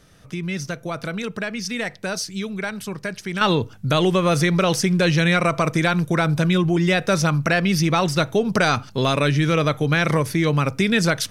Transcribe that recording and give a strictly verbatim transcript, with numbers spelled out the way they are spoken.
Més de quatre mil premis directes i un gran sorteig final. De l'u de desembre al cinc de gener es repartiran quaranta mil butlletes amb premis i vals de compra. La regidora de Comerç, Rocío Martínez, explica